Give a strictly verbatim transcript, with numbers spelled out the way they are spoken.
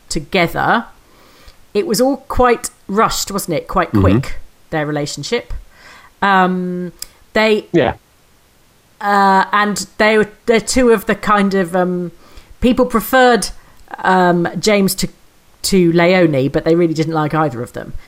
together, it was all quite rushed, wasn't it? Quite quick, mm-hmm. their relationship. Um, they yeah, uh, and they were they're two of the kind of um, people preferred um, James to to Leonie, but they really didn't like either of them.